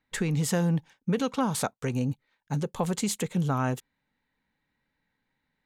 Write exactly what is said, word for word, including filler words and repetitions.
between his own middle-class upbringing and the poverty-stricken lives